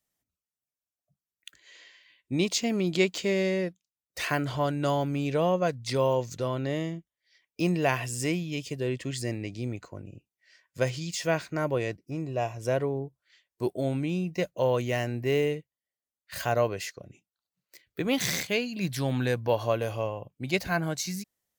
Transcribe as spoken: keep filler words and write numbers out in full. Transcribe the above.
نیچه میگه که تنها نامیرا و جاودانه این لحظه‌ایه که داری توش زندگی میکنی و هیچ وقت نباید این لحظه رو به امید آینده خرابش کنی. ببین خیلی جمله باحاله ها. میگه تنها چیزی